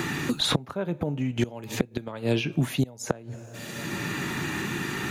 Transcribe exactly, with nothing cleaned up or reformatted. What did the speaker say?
sont très répandus durant les fêtes de mariage ou fiançailles.